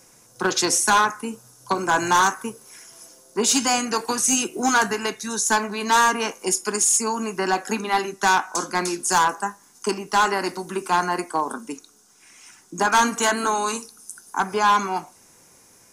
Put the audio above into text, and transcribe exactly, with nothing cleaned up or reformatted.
processati, condannati, decidendo così una delle più sanguinarie espressioni della criminalità organizzata che l'Italia repubblicana ricordi. Davanti a noi abbiamo